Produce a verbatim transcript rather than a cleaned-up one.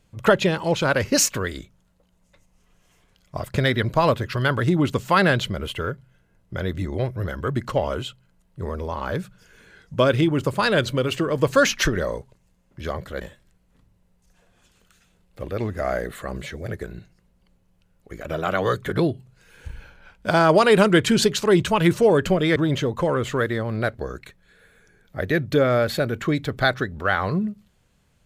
Chrétien also had a history of Canadian politics. Remember, he was the finance minister. Many of you won't remember because you weren't alive. But he was the finance minister of the first Trudeau, Jean Chrétien. The little guy from Shawinigan. We got a lot of work to do. Uh, one eight hundred two six three two four two eight, Green Show Corus Radio Network. I did uh, send a tweet to Patrick Brown